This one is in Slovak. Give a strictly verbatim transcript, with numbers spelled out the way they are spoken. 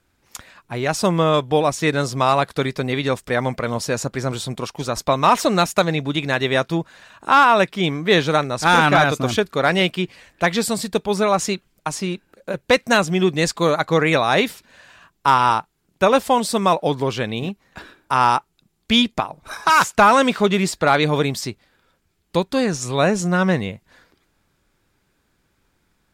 A ja som bol asi jeden z mála, ktorý to nevidel v priamom prenose. Ja sa priznám, že som trošku zaspal. Mal som nastavený budík na deviatu, ale kým, vieš, ranná sprcha, toto všetko, raňajky. Takže som si to pozrel asi, asi pätnásť minút neskôr ako real life a telefón som mal odložený a pípal. Stále mi chodili správy, hovorím si, toto je zlé znamenie.